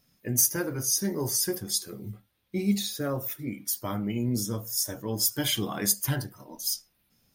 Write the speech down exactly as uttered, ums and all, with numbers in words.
Instead of a single cytostome, each cell feeds by means of several specialized tentacles.